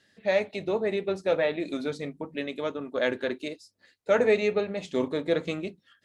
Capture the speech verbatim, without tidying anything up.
है कि दो वेरिएबल्स का वैल्यू यूजर्स इनपुट लेने के बाद उनको ऐड करके थर्ड वेरिएबल में स्टोर करके रखेंगे।